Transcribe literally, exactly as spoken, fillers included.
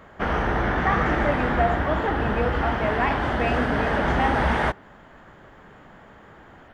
Some Twitter users posted videos of their lights spraying during the challenge.